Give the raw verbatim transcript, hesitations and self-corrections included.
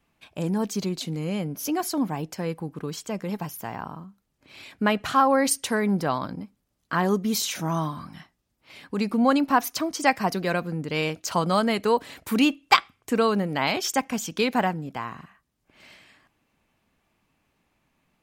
에너지를 주는 싱어송라이터의 곡으로 시작을 해봤어요. My power's turned on. I'll be strong. 우리 굿모닝 팝스 청취자 가족 여러분들의 전원에도 불이 딱 들어오는 날 시작하시길 바랍니다.